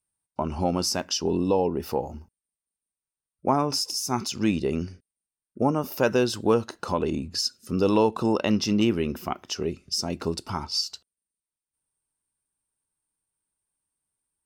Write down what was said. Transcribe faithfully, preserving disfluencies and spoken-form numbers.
on homosexual law reform. Whilst sat reading, one of Feather's work colleagues from the local engineering factory cycled past.